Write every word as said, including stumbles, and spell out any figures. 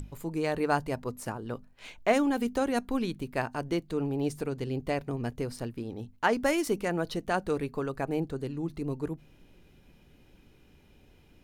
profughi arrivati a Pozzallo. È una vittoria politica, ha detto il ministro dell'Interno Matteo Salvini. Ai paesi che hanno accettato il ricollocamento dell'ultimo gruppo